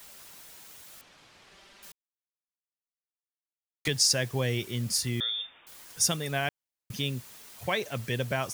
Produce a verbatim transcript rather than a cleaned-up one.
Good segue into something that I'm thinking quite a bit about